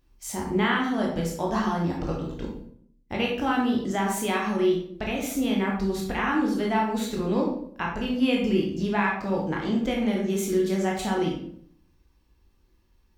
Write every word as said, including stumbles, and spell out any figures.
sa náhle bez odhalenia produktu. Reklamy zasiahli presne na tú správnu zvedavú strunu a priviedli divákov na internet, kde si ľudia začali